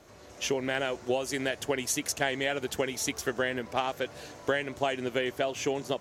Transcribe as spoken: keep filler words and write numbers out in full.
Sean Manor was in that twenty-six, came out of the twenty-six for Brandon Parfitt. Brandon played in the V F L. Sean's not